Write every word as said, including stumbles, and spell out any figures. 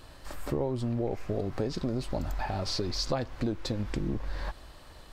Frozen Waterfall. Basically this one has a slight blue tint to